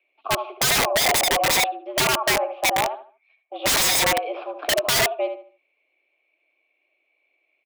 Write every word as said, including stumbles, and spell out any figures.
quand tu parles, en fait, elle réagit bizarre un peu avec sa mère. Genre, ils sont très proches, mais